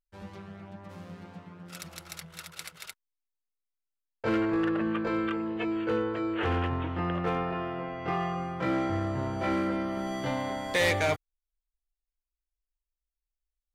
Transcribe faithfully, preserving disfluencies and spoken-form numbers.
Take up